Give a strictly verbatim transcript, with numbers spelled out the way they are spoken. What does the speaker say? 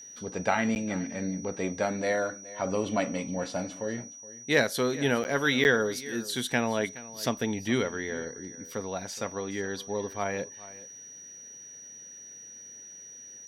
with the dining and, and what they've done there, how those might make more sense for you? Yeah, so, you know, every year, it's, it's just kind of like something you do every year for the last several years. World of Hyatt